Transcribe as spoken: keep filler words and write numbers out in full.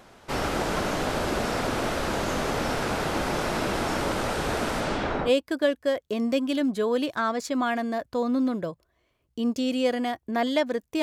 റേക്കുകൾക്ക് എന്തെങ്കിലും ജോലി ആവശ്യമാണെന്ന് തോന്നുന്നുണ്ടോ? ഇന്റീരിയറിന് നല്ല വൃത്തി